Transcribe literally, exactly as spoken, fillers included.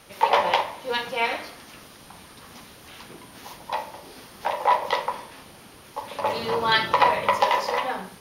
if they could. Do you want carrot? Do you want carrots? Yes or no?